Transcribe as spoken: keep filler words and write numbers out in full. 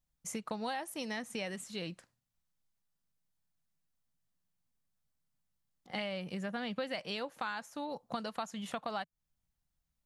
Se como é assim, né? Se é desse jeito. É, exatamente. Pois é, eu faço, quando eu faço de chocolate.